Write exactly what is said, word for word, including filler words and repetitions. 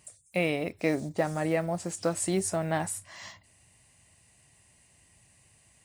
eh, que llamaríamos esto así, zonas